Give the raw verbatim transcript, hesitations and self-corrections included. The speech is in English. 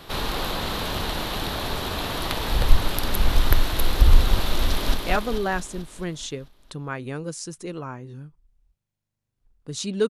Everlasting friendship to my younger sister Elijah. But she looked